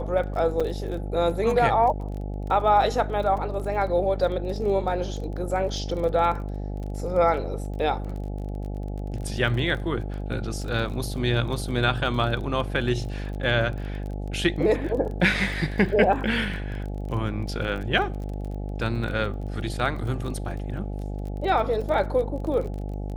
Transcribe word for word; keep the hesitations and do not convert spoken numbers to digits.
Rap, also ich äh, singe Okay. da auch, aber ich habe mir da auch andere Sänger geholt, damit nicht nur meine Sch- Gesangsstimme da zu hören ist. Ja. Ja, mega cool. Das äh, musst du mir, musst du mir nachher mal unauffällig äh, schicken. Ja. Und äh, ja, dann äh, würde ich sagen, hören wir uns bald wieder. Ja, auf jeden Fall. Cool, cool, cool.